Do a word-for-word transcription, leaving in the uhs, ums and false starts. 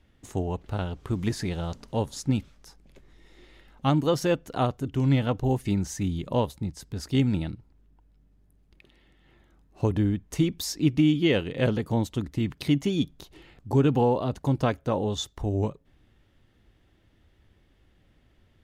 få per publicerat avsnitt. Andra sätt att donera på finns i avsnittsbeskrivningen. Har du tips, idéer eller konstruktiv kritik går det bra att kontakta oss på